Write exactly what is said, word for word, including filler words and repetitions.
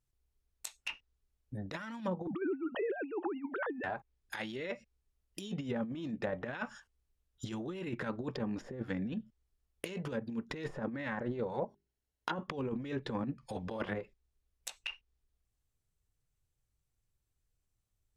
Dano ma gubedo aye Idi Amin Dada, Yoweri Kaguta Museveni, Edward Mutesa me aryo, Apollo Milton Obote.